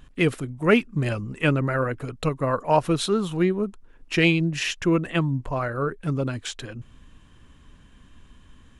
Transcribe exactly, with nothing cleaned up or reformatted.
If the great men in America took our offices, we would change to an empire in the next ten.